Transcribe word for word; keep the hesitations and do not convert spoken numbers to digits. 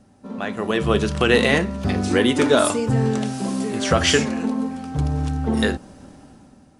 Microwave, I just put it in and it's ready to go. Instruction. It